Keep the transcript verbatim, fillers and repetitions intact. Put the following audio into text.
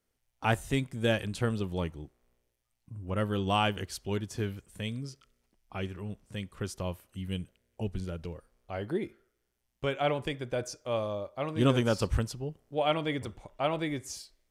I think that in terms of like whatever live exploitative things, I don't think Kristoff even opens that door. I agree, but I don't think that that's. Uh, I don't think you don't that's, think that's a principle. Well, I don't think it's a. I don't think it's